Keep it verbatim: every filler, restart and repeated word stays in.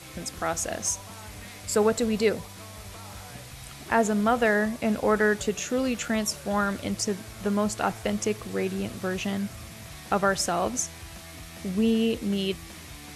process. So what do we do? As a mother, in order to truly transform into the most authentic, radiant version of ourselves, we need